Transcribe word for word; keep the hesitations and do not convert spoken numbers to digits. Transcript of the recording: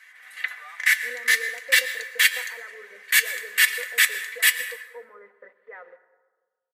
En la novela que representa a la burguesía y el mundo eclesiástico como despreciable.